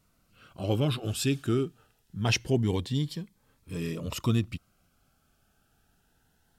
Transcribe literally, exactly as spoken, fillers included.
En revanche, on sait que Mashpro Bureautique, et on se connaît depuis